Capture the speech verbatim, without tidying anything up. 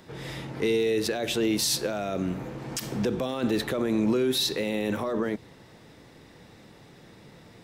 is actually um, the bond is coming loose and harboring